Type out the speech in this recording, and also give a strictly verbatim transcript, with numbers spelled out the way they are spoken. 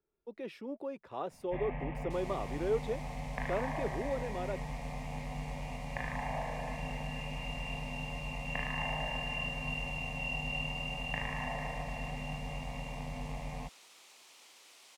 કે શું કોઈ ખાસ સોદો ટૂંક સમયમાં આવી રહ્યો છે? કારણ કે હું અને મારા